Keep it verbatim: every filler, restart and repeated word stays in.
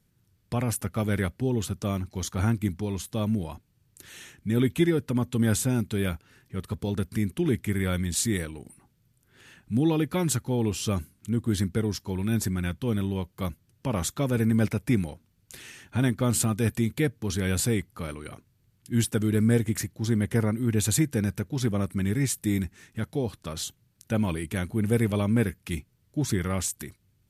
Parasta kaveria puolustetaan, koska hänkin puolustaa mua. Ne oli kirjoittamattomia sääntöjä, jotka poltettiin tulikirjaimin sieluun. Mulla oli kansakoulussa, nykyisin peruskoulun ensimmäinen ja toinen luokka, paras kaveri nimeltä Timo. Hänen kanssaan tehtiin kepposia ja seikkailuja. Ystävyyden merkiksi kusimme kerran yhdessä siten, että kusivanat meni ristiin ja kohtas. Tämä oli ikään kuin verivalan merkki, kusirasti.